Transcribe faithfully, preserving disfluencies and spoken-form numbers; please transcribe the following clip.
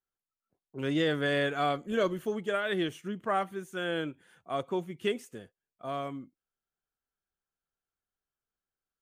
Yeah, man. Um, you know, before we get out of here, Street Profits and uh, Kofi Kingston. Um,